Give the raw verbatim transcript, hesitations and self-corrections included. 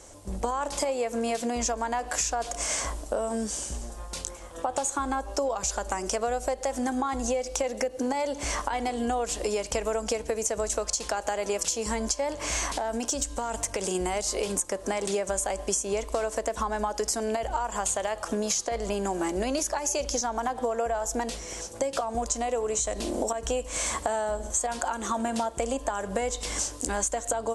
բարդ է եւ միևնույն ժամանակ շատ պատասխանատու աշխատանք է, որովհետև նման երգեր գտնել, այն էլ նոր երգեր, որոնք երբևիցե ոչ ոք չի կատարել եւ չի հնչել, մի քիչ բարդ կլիներ ինձ գտնել եւս այդպիսի երգ, որովհետև համեմատություններ առհասարակ միշտ էլ լինում են։ Նույնիսկ այս երգի ժամանակ բոլորը ասում են, դե կամուրջները ուրիշ են, ուղղակի սրանք անհամեմատելի տարբեր ստեղծագործություններ